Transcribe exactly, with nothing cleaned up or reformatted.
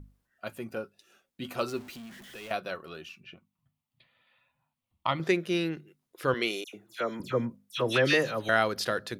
I think that because of Pete, they had that relationship. I'm thinking, for me, the, the, the limit of where I would start to